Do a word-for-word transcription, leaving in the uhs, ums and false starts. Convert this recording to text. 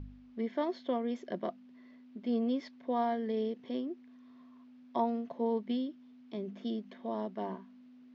we found stories about Denise Phua Lay Peng, Ong Koh Bee, and Tee Tua Ba.